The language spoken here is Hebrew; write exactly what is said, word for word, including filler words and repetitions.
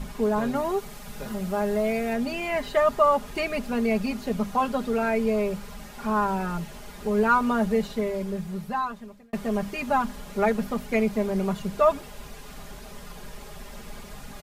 כולנו, אבל אני אשאר פה אופטימית ואני אגיד שבכל זאת אולי העולם הזה שמבוזר, שנותן אלטרנטיבה, אולי בסוף כן ייתן ממנו משהו טוב.